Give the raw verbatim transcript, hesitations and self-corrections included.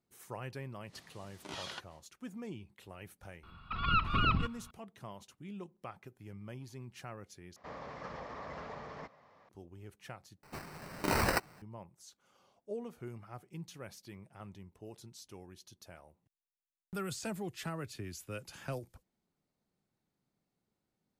Friday Night Clive podcast with me, Clive Payne. In this podcast, we look back at the amazing charities we have chatted for few months, all of whom have interesting and important stories to tell. There are several charities that help